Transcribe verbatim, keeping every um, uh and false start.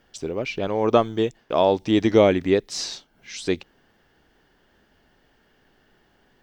var. Yani oradan bir altı yedi galibiyet. Şu sekiz